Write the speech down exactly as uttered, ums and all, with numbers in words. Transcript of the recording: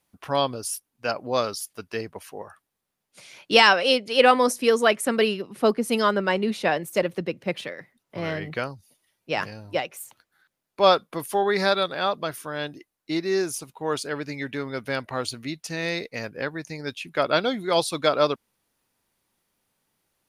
promise that was the day before. Yeah, it it almost feels like somebody focusing on the minutia instead of the big picture. And there you go. Yeah, yeah. Yikes. But before we head on out, my friend, it is, of course, everything you're doing with Vampires Vitae and everything that you've got. I know you've also got other